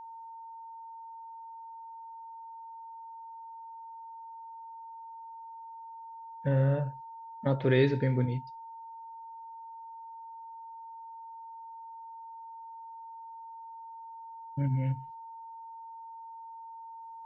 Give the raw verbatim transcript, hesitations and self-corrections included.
Ah, natureza bem bonita. Uhum.